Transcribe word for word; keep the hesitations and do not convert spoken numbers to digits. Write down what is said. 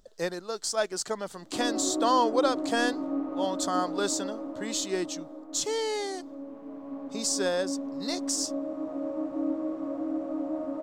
And it looks like it's coming from Ken Stone. What up, Ken? Long time listener. Appreciate you. Cheer. He says, Knicks